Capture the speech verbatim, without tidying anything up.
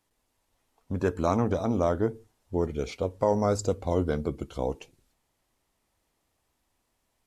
Mit der Planung der Anlage wurde der Stadtbaumeister Paul Wempe betraut.